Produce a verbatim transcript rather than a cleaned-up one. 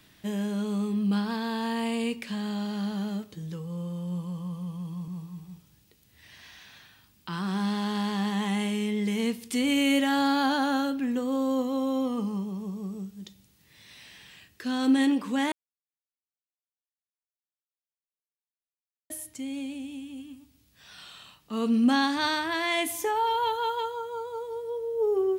Fill my cup, Lord, I lift it up, Lord, come and quench of my soul.